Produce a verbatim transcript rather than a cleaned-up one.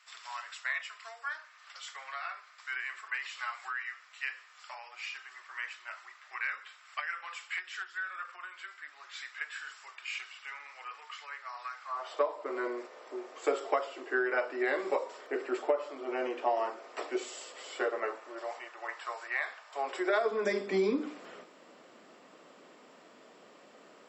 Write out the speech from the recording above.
the Mine Expansion Program that's going on. A bit of information on where you get all the shipping information that we put out. I got a bunch of pictures there that I put into. People like to see pictures, what the ship's doing, what it looks like, all that kind of stuff. And then it says question period at the end, but if there's questions at any time, just set them out. We don't need to wait till the end. So in two thousand eighteen,